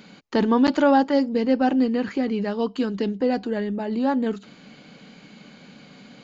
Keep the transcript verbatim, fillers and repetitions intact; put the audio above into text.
Termometro batek bere barne energiari dagokion tenperaturaren balioa neurtuko du.